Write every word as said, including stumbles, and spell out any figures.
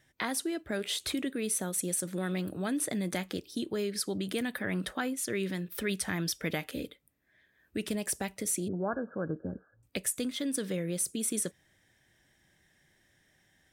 As we approach two degrees Celsius of warming once in a decade, heat waves will begin occurring twice or even three times per decade. We can expect to see water shortages, extinctions of various species of